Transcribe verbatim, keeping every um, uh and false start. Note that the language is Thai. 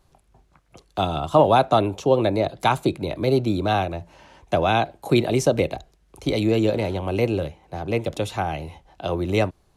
เอ่อเขาบอกว่าตอนช่วงนั้นเนี่ยกราฟิกเนี่ยไม่ได้ดีมากนะแต่ว่าควีนอลิซาเบธอ่ะที่อายุเยอะๆเนี่ยยังมาเล่นเลยนะครับเล่นกับเจ้าชายเออวิลเลียม